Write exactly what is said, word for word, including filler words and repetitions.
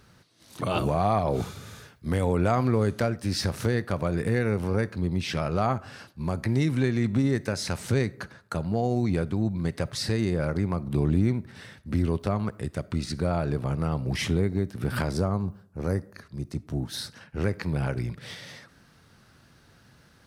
וואו. וואו. מעולם לא הטלתי ספק, אבל ערב ריק ממשאלה, מגניב לליבי את הספק, כמוהו ידעו מטפסי הערים הגדולים, בירותם את הפסגה הלבנה המושלגת, וחזם ריק מטיפוס, ריק מהרים.